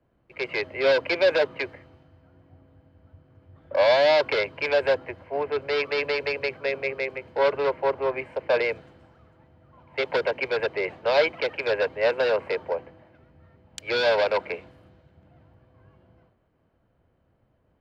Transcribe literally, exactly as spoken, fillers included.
Kicsit. Jó, kivezetjük. Oké, okay, kivezettük, húzod, még, még, még, még, még, még, még, még, még, forduló, forduló visszafelém. Szép volt a kivezetés. Na, így kell kivezetni, ez nagyon szép volt. Jól van, oké. Okay.